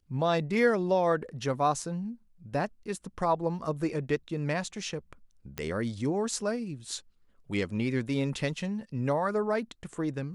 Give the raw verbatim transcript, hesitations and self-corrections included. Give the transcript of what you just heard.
My dear Lord Javasan, that is the problem of the Adityan mastership. They are your slaves. We have neither the intention nor the right to free them.